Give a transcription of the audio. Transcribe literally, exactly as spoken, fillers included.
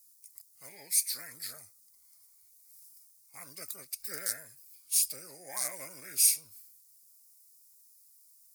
Hello, stranger. I'm the good king. Stay a while and listen.